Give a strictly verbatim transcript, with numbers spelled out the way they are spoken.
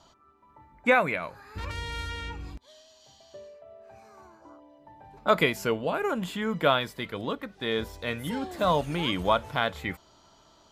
Yo-Yo. Okay, so why don't you guys take a look at this and you tell me what patch you